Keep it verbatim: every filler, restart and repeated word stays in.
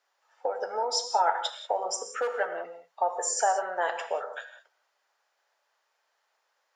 for the most part, follows the programming of the seven network.